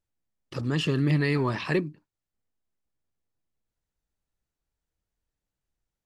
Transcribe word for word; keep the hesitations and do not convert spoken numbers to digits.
طب ماشي، المهنة ايه وهيحارب؟